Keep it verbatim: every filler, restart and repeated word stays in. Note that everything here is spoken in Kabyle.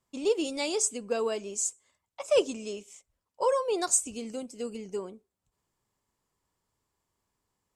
Igellid yenna-as deg wawal-is: A tagellidt, ur umineɣ s tgeldunt d ugeldun.